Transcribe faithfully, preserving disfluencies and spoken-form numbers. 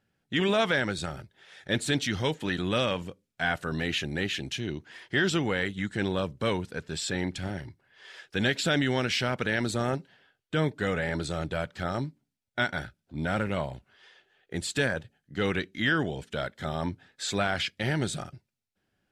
You love Amazon. And since you hopefully love Affirmation Nation too, here's a way you can love both at the same time. The next time you want to shop at Amazon, don't go to Amazon dot com. Uh-uh, not at all. Instead, go to earwolf dot com slash Amazon.